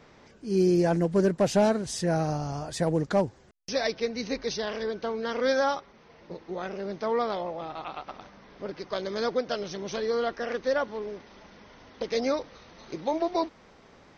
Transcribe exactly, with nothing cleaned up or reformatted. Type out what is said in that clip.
y al no poder pasar se ha, se ha volcado. Hay quien dice que se ha reventado una rueda o, o ha reventado la de agua, porque cuando me he dado cuenta nos hemos salido de la carretera por un pequeño y pum, pum, pum.